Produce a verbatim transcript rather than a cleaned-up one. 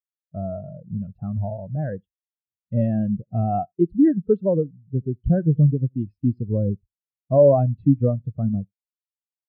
uh, you know, town hall marriage. And uh, it's weird, first of all, that the, the characters don't give us the excuse of like, oh, I'm too drunk to find my